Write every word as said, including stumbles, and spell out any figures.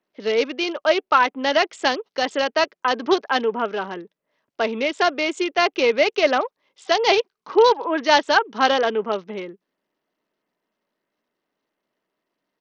रवि दिन ओहि पार्टनरक संग कसरतक अद्भुत अनुभव रहल। पहिनेसँ बेसी तँ कयबे कयलहुँ, सङ्गहि खूब ऊर्जासँ भरल अनुभव भेल।